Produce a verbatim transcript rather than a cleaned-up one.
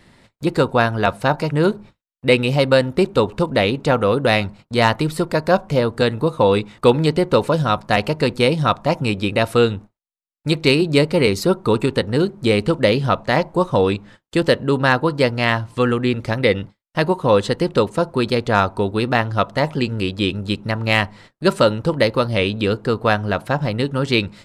với cơ quan lập pháp các nước, đề nghị hai bên tiếp tục thúc đẩy trao đổi đoàn và tiếp xúc các cấp theo kênh Quốc hội, cũng như tiếp tục phối hợp tại các cơ chế hợp tác nghị viện đa phương. Nhất trí với cái đề xuất của Chủ tịch nước về thúc đẩy hợp tác Quốc hội, Chủ tịch Duma Quốc gia Nga Volodin khẳng định hai quốc hội sẽ tiếp tục phát huy vai trò của Ủy ban Hợp tác Liên nghị viện Việt Nam-Nga, góp phần thúc đẩy quan hệ giữa cơ quan lập pháp hai nước nói riêng